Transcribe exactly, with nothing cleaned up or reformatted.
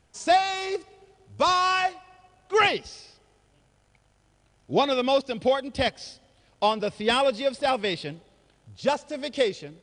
Saved by grace. One of the most important texts on the theology of salvation, justification,